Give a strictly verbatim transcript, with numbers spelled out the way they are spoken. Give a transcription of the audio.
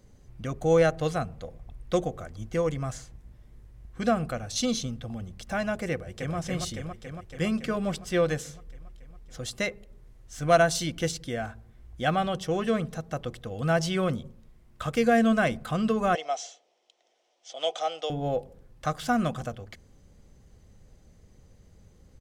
旅行や登山とどこか似ております。普段から心身ともに鍛えなければいけませんし、勉強も必要です。そして素晴らしい景色や山の頂上に立った時と同じようにかけがえのない感動があります。その感動をたくさんの方と